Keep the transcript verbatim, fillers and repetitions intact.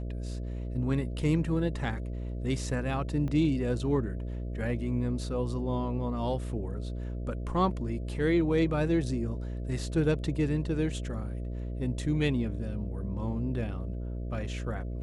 practice, and when it came to an attack, they set out indeed as ordered, dragging themselves along on all fours, but promptly, carried away by their zeal, they stood up to get into their stride, and too many of them were mown down by shrapnel.